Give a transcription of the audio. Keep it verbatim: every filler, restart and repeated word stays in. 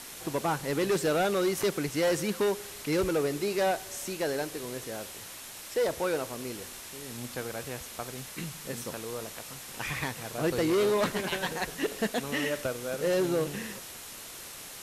Tu papá, Evelio Serrano, dice: felicidades, hijo, que Dios me lo bendiga, siga adelante con ese arte. Sí, hay apoyo en la familia. Sí, muchas gracias, padre. Eso. Un saludo a la casa. Ahorita llego. No me voy a tardar. Eso.